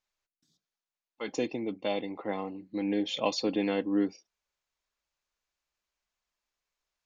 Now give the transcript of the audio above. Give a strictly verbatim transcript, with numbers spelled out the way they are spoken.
By taking the batting crown, Manouche also denied Ruth.